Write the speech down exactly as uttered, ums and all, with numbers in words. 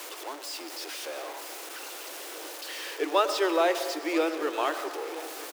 It wants you to fail. It wants your life to be unremarkable.